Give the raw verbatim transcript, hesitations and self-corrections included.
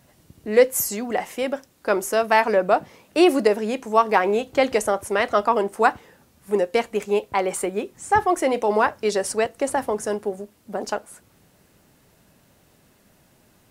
le tissu ou la fibre, comme ça, vers le bas, et vous devriez pouvoir gagner quelques centimètres. Encore une fois, vous ne perdez rien à l'essayer. Ça a fonctionné pour moi et je souhaite que ça fonctionne pour vous. Bonne chance!